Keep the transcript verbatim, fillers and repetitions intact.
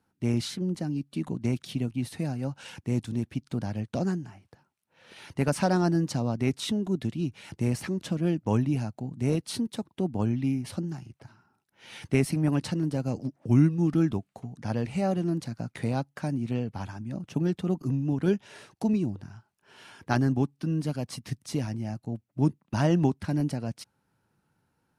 내 심장이 뛰고 내 기력이 쇠하여 내 눈의 빛도 나를 떠났나이다. 내가 사랑하는 자와 내 친구들이 내 상처를 멀리하고 내 친척도 멀리 섰나이다. 내 생명을 찾는 자가 올무를 놓고 나를 해하려는 자가 괴악한 일을 말하며 종일토록 음모를 꾸미오나 나는 못 듣는 자같이 듣지 아니하고 못, 말 못하는 자같이